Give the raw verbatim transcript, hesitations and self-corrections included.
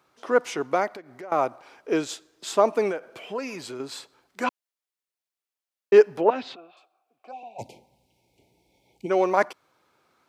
Scripture back to God is something that pleases God. It blesses God. You know, when my